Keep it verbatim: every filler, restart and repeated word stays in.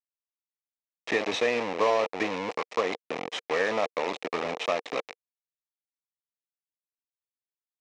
She had the same broad beam of freight and square knuckles to prevent side slipping.